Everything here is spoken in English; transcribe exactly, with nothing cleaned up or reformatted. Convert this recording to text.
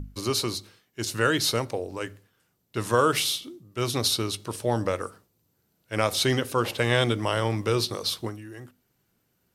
This is, it's very simple. Like, diverse businesses perform better. And I've seen it firsthand in my own business. When you